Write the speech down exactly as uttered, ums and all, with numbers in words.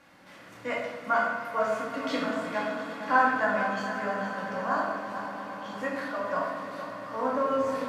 で、まあ、ここはすっときますが、飼うために必要なことは、気づくこと、行動する